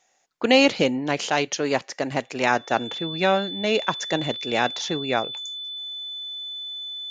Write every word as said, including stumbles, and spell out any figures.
Gwneir hyn naill ai drwy atgenhedliad anrhywiol neu atgenhedliad rhywiol.